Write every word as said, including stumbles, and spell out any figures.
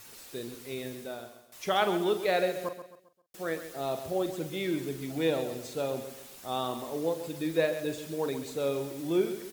and, and uh, try to look at it from different uh, points of view, if you will. And so um, I want to do that this morning. So Luke